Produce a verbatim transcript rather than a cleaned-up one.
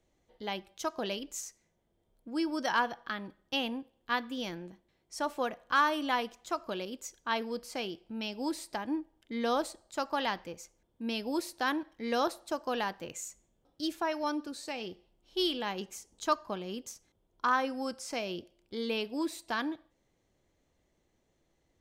like chocolates, we would add an en at the end. So for I like chocolates, I would say me gustan los chocolates. Me gustan los chocolates. If I want to say he likes chocolates, I would say le gustan